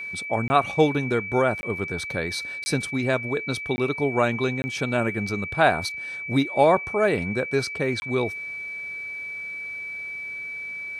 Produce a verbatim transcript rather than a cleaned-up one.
are not holding their breath over this case, since we have witnessed political wrangling and shenanigans in the past. We are praying that this case will